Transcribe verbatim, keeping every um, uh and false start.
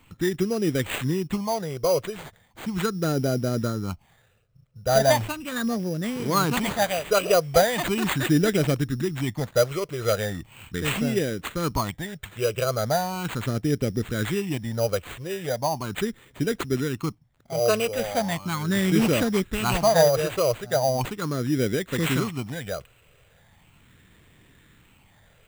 T'sais, tout le monde est vacciné, tout le monde est bon. T'sais, si vous êtes dans... dans, dans, dans, dans la, la personne qui a la mort au nez, ouais, ça, ça regarde bien, c'est là que la santé publique dit, écoute, c'est à vous autres les oreilles. Mais si euh, tu fais un party, puis qu'il y a grand-maman, sa santé est un peu fragile, il y a des non-vaccinés, il y a bon, ben tu sais, c'est là que tu peux dire, écoute, on, on connaît on, tout ça maintenant, on a un livre ça d'épée. C'est ça, on sait, on sait comment vivre avec, fait que c'est juste de dire, regarde.